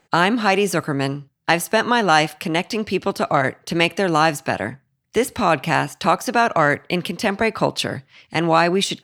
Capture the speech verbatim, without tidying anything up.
I'm Heidi Zuckerman. I've spent my life connecting people to art to make their lives better. This podcast talks about art in contemporary culture and why we should